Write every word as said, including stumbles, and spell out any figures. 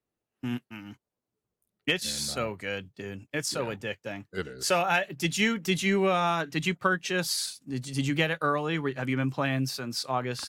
Mm-mm. It's and, uh, so good, dude. It's so yeah, addicting. It is. So, uh, did you did you uh, did you purchase? Did you, did you get it early? Have you been playing since August?